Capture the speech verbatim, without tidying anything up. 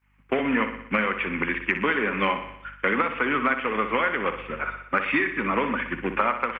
помню, мы очень близки были, но когда Союз начал разваливаться, на съезде народных депутатов